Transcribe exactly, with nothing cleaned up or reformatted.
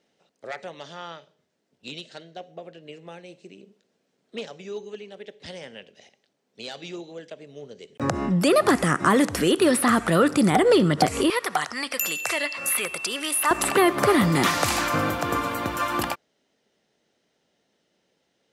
රට මහා ගිනි කන්දක් බවට නිර්මාණය කිරීම. මේ අභියෝග වලින් අපිට පැන යන්නට බෑ. මේ අභියෝග වලට අපි මුහුණ දෙන්න. දිනපතා අලුත් වීඩියෝ සහ ප්‍රවෘත්ති නැරඹීමට ඉහත බටන් එක ක්ලික් කර සියත ටීවී සබ්ස්ක්‍රයිබ් කරන්න.